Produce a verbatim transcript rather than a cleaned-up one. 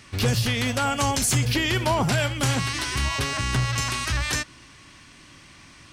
کشیدن آمسی کی مهمه